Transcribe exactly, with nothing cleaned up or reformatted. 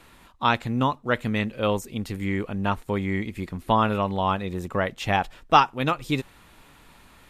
I cannot recommend Earl's interview enough for you. If you can find it online, it is a great chat. But we're not here to